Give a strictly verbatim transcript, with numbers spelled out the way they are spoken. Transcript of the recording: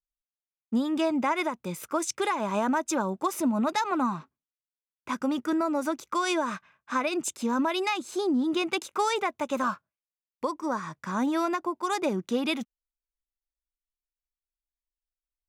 人間誰だって少しくらい過ちは起こすものだもの。匠くんの覗き行為はハレンチ極まりない非人間的行為だったけど、僕は寛容な心で受け入れる。